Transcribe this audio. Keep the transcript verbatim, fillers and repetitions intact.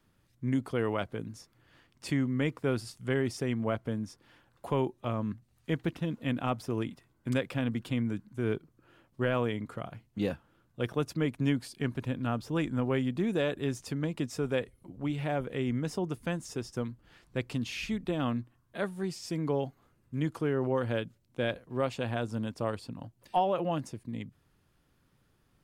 nuclear weapons to make those very same weapons, quote, um, impotent and obsolete. And that kind of became the, the rallying cry. Yeah. Like, let's make nukes impotent and obsolete. And the way you do that is to make it so that we have a missile defense system that can shoot down every single nuclear warhead that Russia has in its arsenal, all at once if need.